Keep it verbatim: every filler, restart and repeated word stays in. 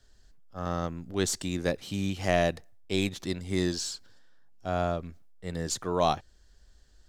um, whiskey that he had aged in his um, in his garage.